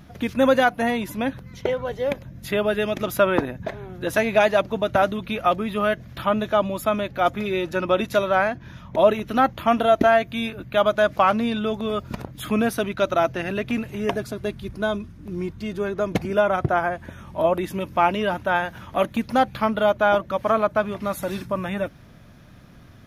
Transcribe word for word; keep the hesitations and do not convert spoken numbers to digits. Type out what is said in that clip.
कितने बजे आते हैं इसमें? छह बजे। छह बजे मतलब सवेरे। जैसा कि गाइज आपको बता दूं कि अभी जो है ठंड का मौसम है, काफी जनवरी चल रहा है और इतना ठंड रहता है कि क्या बताए, पानी लोग छूने से भी कतराते हैं। लेकिन ये देख सकते हैं कितना मिट्टी जो एकदम गीला रहता है और इसमें पानी रहता है और कितना ठंड रहता है और कपड़ा लता भी उतना शरीर पर नहीं रख